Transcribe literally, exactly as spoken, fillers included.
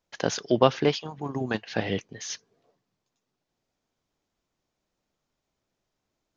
Das Oberflächen-Volumen-Verhältnis.